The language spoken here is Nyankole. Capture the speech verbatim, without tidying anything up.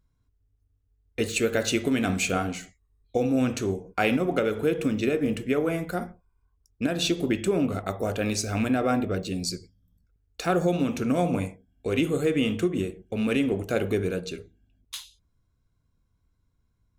Ekicweka ky'ikumi na mushanju. Omuntu aina obugabe kwetungira ebintu bye wenka narishi kubitunga akwatanise hamwe n'abandi bagyenzi be. Tariho omuntu n'omwe orihweho ebintu bye omu muringo gutari gw'ebiragiro.